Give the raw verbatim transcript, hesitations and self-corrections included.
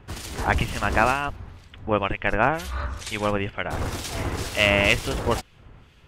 Aquí se me acaba. Vuelvo a recargar y vuelvo a disparar. Eh, esto es por